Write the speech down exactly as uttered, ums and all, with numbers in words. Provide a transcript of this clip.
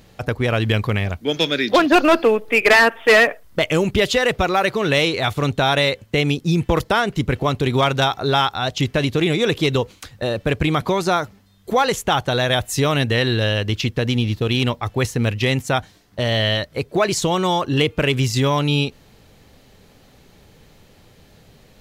qui a Radio Bianconera. Buon pomeriggio. Buongiorno a tutti, grazie. Beh, è un piacere parlare con lei e affrontare temi importanti per quanto riguarda la città di Torino. Io le chiedo eh, per prima cosa qual è stata la reazione del, dei cittadini di Torino a questa emergenza eh, e quali sono le previsioni